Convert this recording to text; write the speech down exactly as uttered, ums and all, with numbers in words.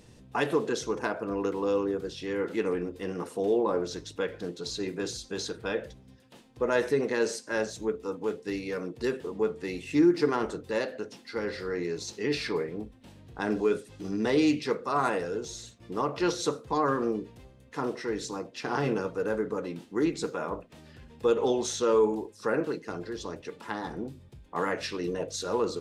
I thought this would happen a little earlier this year. You know, in, in the fall, I was expecting to see this this effect. But I think as as with the with the um, div, with the huge amount of debt that the Treasury is issuing, and with major buyers, not just the foreign countries like China that everybody reads about, but also friendly countries like Japan are actually net sellers